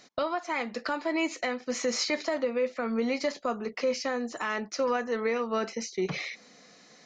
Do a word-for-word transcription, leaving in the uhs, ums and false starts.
Over time, the company's emphasis shifted away from religious publications and toward real-world history.